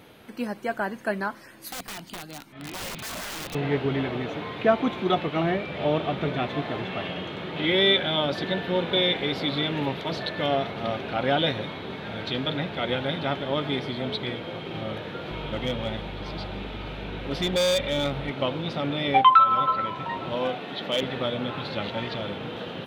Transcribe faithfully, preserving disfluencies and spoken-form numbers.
की हत्या कारित करना स्वीकार किया गया। तो ये गोली लगने से क्या कुछ पूरा प्रकरण है और अब तक जांच में क्या कुछ पाया है? ये सेकंड फ्लोर पे एसीजीएम फर्स्ट का आ, कार्यालय है, चेंबर नहीं कार्यालय है, जहाँ पे और भी एसीजीएम्स के आ, लगे हुए हैं। उसी में आ, एक बाबू के सामने ये खड़े थे और कुछ फाइल के बारे में कुछ जानकारी चाह रहे थे।